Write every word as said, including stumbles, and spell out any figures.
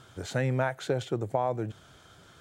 the same access to the Father.